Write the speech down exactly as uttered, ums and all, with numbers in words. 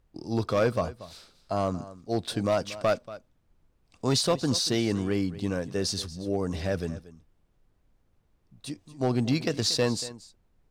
look over um, all too much. But when we stop and see and read, you know, there's this war in heaven. Do, Morgan, do you get the sense